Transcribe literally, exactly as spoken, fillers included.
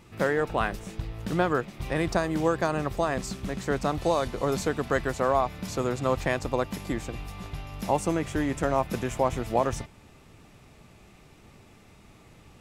repair your appliance. Remember, anytime you work on an appliance, make sure it's unplugged or the circuit breakers are off so there's no chance of electrocution. Also make sure you turn off the dishwasher's water supply.